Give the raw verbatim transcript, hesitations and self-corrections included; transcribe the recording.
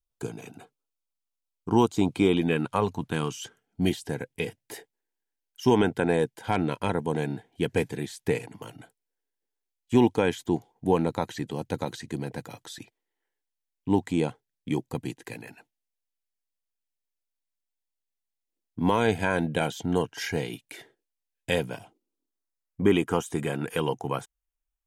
ykkönen. Ruotsinkielinen alkuteos mister Et. Suomentaneet Hanna Arvonen ja Petri Stenman. Julkaistu vuonna kaksituhattakaksikymmentäkaksi. Lukija Jukka Pitkänen. My hand does not shake. Ever. Billy Costigan elokuva.